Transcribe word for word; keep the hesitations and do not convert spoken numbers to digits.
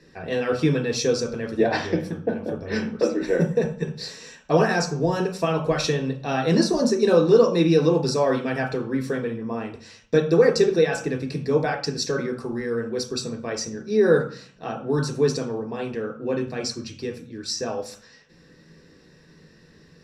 And our humanness shows up in everything yeah. we do, for, you know, for better or worse. That's for sure. I want to ask one final question. Uh, and this one's, you know, a little, maybe a little bizarre. You might have to reframe it in your mind. But the way I typically ask it, if you could go back to the start of your career and whisper some advice in your ear, uh, words of wisdom, a reminder, what advice would you give yourself?